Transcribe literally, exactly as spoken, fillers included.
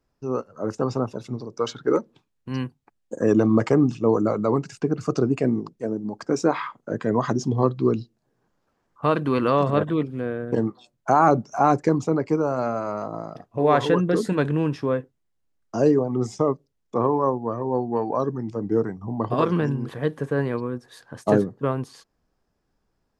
عرفتها مثلا في ألفين وتلتاشر كده. امم آه، لما كان لو لو, لو انت تفتكر الفتره دي كان كان المكتسح آه، كان واحد اسمه هاردويل. هاردويل اه آه، هاردويل آه، كان قعد قعد كام سنه كده. هو هو هو عشان التوب. بس مجنون شويه. ايوه بالظبط. هو وهو و- وارمن فان بيورن هم هم ارمن الاثنين. في حته تانية برضه. ستيف ايوه فرانس.